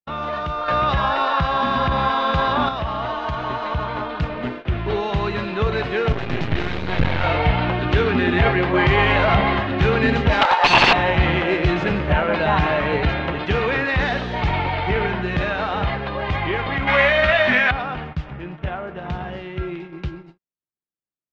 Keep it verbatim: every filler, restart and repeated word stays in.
Oh, you know they're doing it, they're doing it everywhere, doing it in paradise, in paradise, they're doing it here and there, everywhere in paradise.